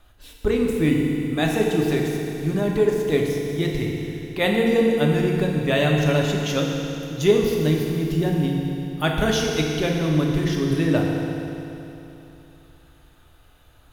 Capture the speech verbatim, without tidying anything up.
Springfield, Massachusetts, United states येथे Canadian American व्यायामशाळा शिक्षक जेम्स नैस्मिथ यांनी अठराशे एक्क्याण्णव मध्ये शोधलेला